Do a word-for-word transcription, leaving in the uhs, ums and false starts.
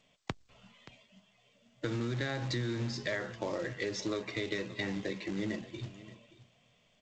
Bermuda Dunes Airport is located in the community.